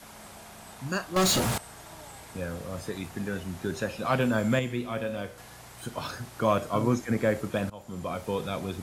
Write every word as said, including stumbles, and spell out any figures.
Matt Russell. Yeah, well, I think he's been doing some good sessions. I don't know, maybe, I don't know. God, I was going to go for Ben Hoffman, but I thought that was